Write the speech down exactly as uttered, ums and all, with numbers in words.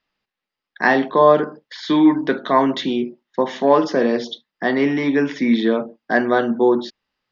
Alcor sued the county for false arrest and illegal seizure and won both.